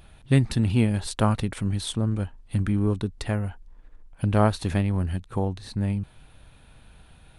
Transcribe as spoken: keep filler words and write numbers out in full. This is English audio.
Linton here started from his slumber in bewildered terror, and asked if anyone had called his name.